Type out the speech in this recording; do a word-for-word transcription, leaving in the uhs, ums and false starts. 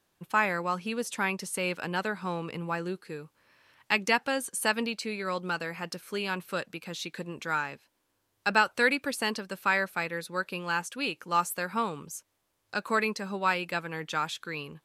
fire while he was trying to save another home in Wailuku. Agdepa's seventy-two-year-old mother had to flee on foot because she couldn't drive. About thirty percent of the firefighters working last week lost their homes, according to Hawaii Governor Josh Green.